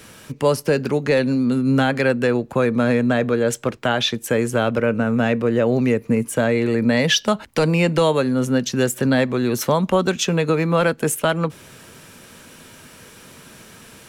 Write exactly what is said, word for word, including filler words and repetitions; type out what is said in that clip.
Postoje druge nagrade u kojima je najbolja sportašica izabrana, najbolja umjetnica ili nešto. To nije dovoljno, znači da ste najbolji u svom području, nego vi morate stvarno